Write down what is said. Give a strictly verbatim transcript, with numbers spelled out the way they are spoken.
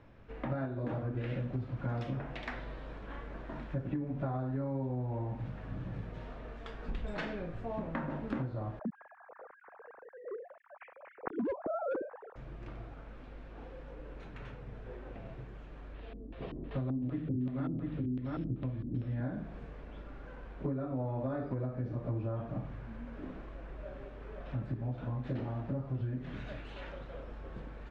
bello da vedere in questo caso, è più un taglio per il foro. Esatto. Quella nuova è quella che è stata usata, anzi mostro anche l'altra così.